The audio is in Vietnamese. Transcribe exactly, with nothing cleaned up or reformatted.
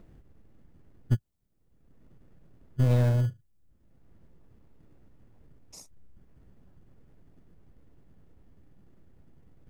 Nghe